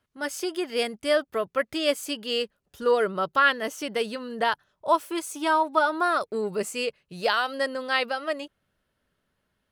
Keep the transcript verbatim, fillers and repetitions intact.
ꯃꯁꯤꯒꯤ rental property ꯑꯁꯤꯒꯤ floor ꯃꯄꯥꯟ ꯑꯁꯤꯗ ꯌꯨꯝꯗ ꯑꯣꯐꯤꯁ ꯌꯥꯎꯕ ꯑꯃ ꯎꯕꯁꯤ ꯌꯥꯝꯅ ꯅꯨꯡꯉꯥꯏꯕ ꯑꯃꯅꯤ ꯫